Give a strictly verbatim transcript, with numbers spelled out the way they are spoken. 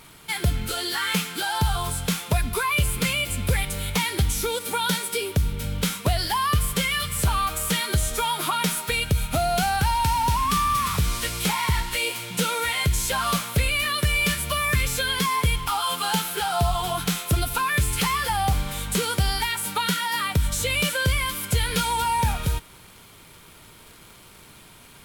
And the good light glows, where grace meets grit and the truth runs deep, where love still talks and the strong hearts speak. Oh, the Kathy Durrett Show, feel the inspiration, let it overflow. From the first hello to the last spotlight, she's lifting the world.